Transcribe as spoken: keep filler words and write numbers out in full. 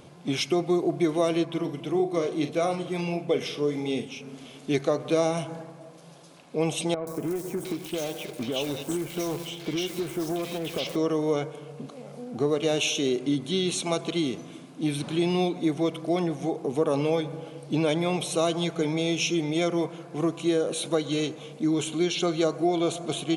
и чтобы убивали друг друга, и дан ему большой меч. И когда он снял третью печать, я услышал третье животное, которого говорящее: «Иди и смотри». И взглянул, и вот конь вороной, и на нем всадник, имеющий меру в руке своей. И услышал я голос посреди